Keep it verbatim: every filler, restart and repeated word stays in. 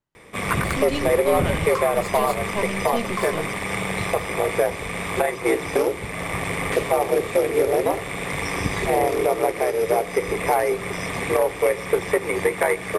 Later on, it's about a five and six, five and seven, something like that. Napier still. The pathway is through the eleven, and I'm located about fifty k northwest of Sydney, the gate.